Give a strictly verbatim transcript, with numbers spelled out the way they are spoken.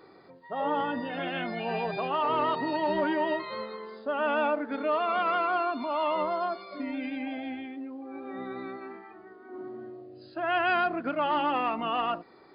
Ser grama